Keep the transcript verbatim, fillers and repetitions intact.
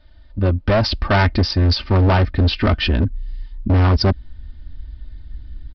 the best practices for life construction. Now it's up